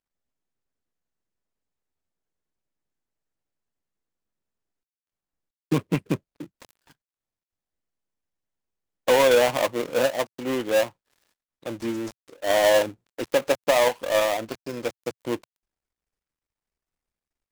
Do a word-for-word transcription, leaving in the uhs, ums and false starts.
Oh ja, ab äh, absolut, ja. Und dieses, äh ich glaube, dass da auch, äh, ein bisschen das das Glück